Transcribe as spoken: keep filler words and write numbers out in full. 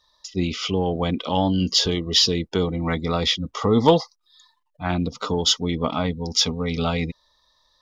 the floor went on to receive building regulation approval, and of course we were able to relay